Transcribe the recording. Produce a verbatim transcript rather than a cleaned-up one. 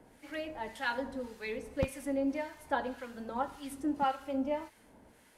Great. I traveled to various places in India, starting from the northeastern part of India,